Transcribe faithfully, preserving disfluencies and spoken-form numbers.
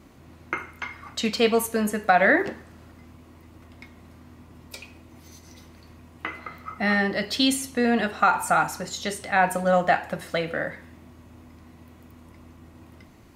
two tablespoons of butter, and a teaspoon of hot sauce, which just adds a little depth of flavor.